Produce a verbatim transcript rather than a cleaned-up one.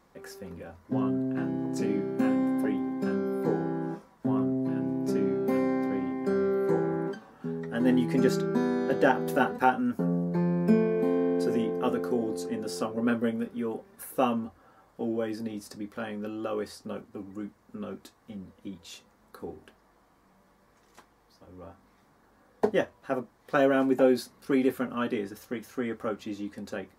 Next finger, one and two and three and four, one and two and three and four. And then you can just adapt that pattern to the other chords in the song, remembering that your thumb always needs to be playing the lowest note, the root note in each chord. So uh, yeah, have a play around with those three different ideas, the three, three approaches you can take.